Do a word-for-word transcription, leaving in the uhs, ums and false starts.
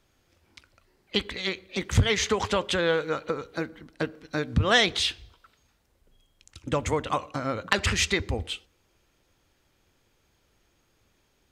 Ik, ik, ik vrees toch dat uh, het, het, het beleid, dat wordt uh, uitgestippeld.